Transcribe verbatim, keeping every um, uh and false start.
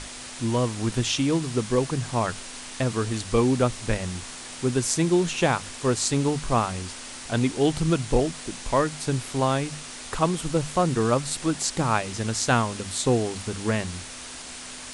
Love with the shield of the broken heart, ever his bow doth bend, with a single shaft for a single prize, and the ultimate bolt that parts and flies, comes with a thunder of split skies and a sound of souls that rend.